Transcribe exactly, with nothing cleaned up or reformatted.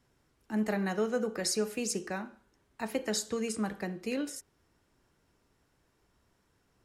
Entrenador d'educació física, ha fet estudis mercantils